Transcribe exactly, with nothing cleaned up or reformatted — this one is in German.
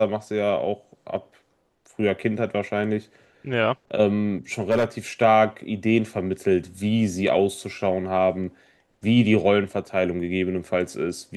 da machst du ja auch ab früher Kindheit wahrscheinlich Ja. ähm, schon relativ stark Ideen vermittelt, wie sie auszuschauen haben, wie die Rollenverteilung gegebenenfalls ist,